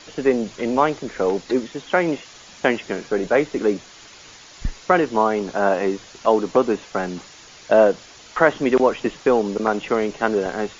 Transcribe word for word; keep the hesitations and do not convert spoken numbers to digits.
in, in mind control, it was a strange, strange occurrence really. Basically, a friend of mine, uh, his older brother's friend, uh, pressed me to watch this film, The Manchurian Candidate, and it's